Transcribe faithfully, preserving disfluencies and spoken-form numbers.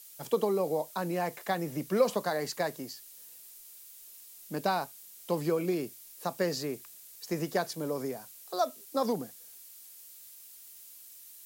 Αυτό το λόγο, αν η ΑΕΚ κάνει διπλό στο Καραϊσκάκης, μετά το βιολί θα παίζει στη δικιά της μελωδία. Αλλά να δούμε.